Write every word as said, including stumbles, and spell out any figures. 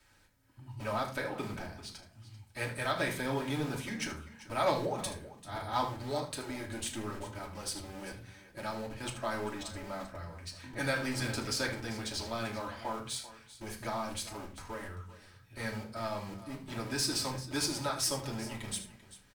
You know, I've failed in the past, and, and I may fail again in the future, but I don't want to. I, I want to be a good steward of what God blesses me with, and I want his priorities to be my priorities. And that leads into the second thing, which is aligning our hearts with God's through prayer. And, um, you know, this is some, this is not something that you can